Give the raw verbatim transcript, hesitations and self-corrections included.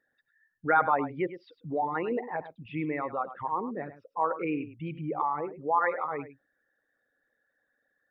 Rabbi Yitzwine at gmail dot com. That's R A B B I Y I